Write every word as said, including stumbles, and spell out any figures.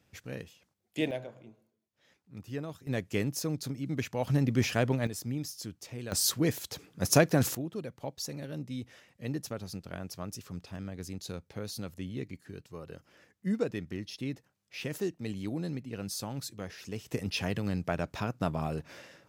Gespräch. Vielen Dank auch Ihnen. Und hier noch in Ergänzung zum eben besprochenen die Beschreibung eines Memes zu Taylor Swift. Es zeigt ein Foto der Popsängerin, die Ende zweitausenddreiundzwanzig vom Time Magazine zur Person of the Year gekürt wurde. Über dem Bild steht, scheffelt Millionen mit ihren Songs über schlechte Entscheidungen bei der Partnerwahl.